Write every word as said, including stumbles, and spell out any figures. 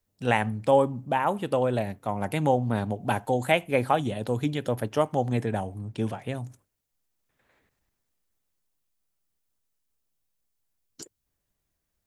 làm tôi báo cho tôi là còn là cái môn mà một bà cô khác gây khó dễ tôi, khiến cho tôi phải drop môn ngay từ đầu, kiểu vậy không?